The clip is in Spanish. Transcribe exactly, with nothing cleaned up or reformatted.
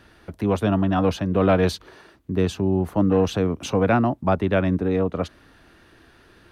activos denominados en dólares de su fondo soberano. Va a tirar, entre otras